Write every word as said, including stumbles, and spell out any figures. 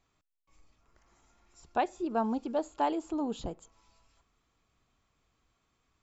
спасибо мы тебя стали слушать